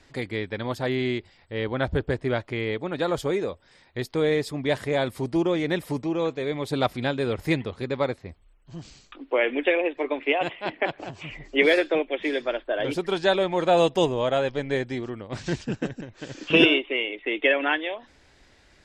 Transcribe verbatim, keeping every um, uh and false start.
Que, que tenemos ahí eh, buenas perspectivas, que, bueno, ya lo has oído. Esto es un viaje al futuro y en el futuro te vemos en la final de doscientos. ¿Qué te parece? Pues muchas gracias por confiar. Yo voy a hacer todo lo posible para estar ahí. Nosotros ya lo hemos dado todo, ahora depende de ti, Bruno. Sí, sí, sí, queda un año.